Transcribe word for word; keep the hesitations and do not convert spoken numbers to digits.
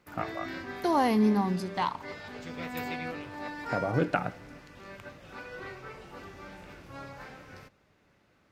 好吧。对，你怎么知道？好吧，会打。